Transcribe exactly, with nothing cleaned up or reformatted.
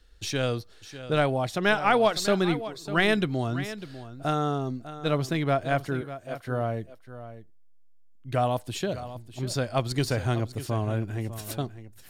shows that I watched. I mean, I watched so many random ones um, that I was thinking about after after I got off the show. I was gonna say I was gonna say hung up the phone. I didn't hang up the phone.